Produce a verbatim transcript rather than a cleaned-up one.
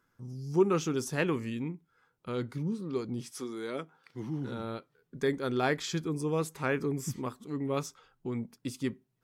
wunderschönes Halloween. Äh, gruselt Leute nicht zu sehr. Uh. Äh, denkt an Like, Shit und sowas, teilt uns, macht irgendwas. Und ich gebe